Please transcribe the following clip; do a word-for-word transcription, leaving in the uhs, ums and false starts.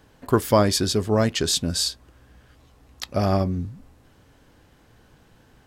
sacrifices of righteousness. Um,